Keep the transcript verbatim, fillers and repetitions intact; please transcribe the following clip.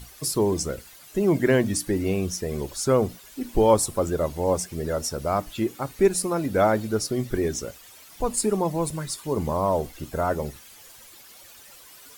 Souza. Tenho grande experiência em locução e posso fazer a voz que melhor se adapte à personalidade da sua empresa. Pode ser uma voz mais formal, que traga um